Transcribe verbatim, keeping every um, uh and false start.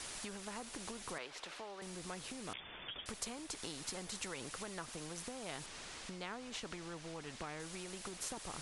You have had the good grace to fall in with my humour. Pretend to eat and to drink when nothing was there. Now you shall be rewarded by a really good supper.